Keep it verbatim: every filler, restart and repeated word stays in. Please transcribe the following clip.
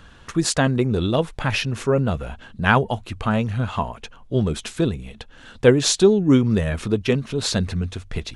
Notwithstanding the love-passion for another now occupying her heart, almost filling it, there is still room there for the gentler sentiment of pity.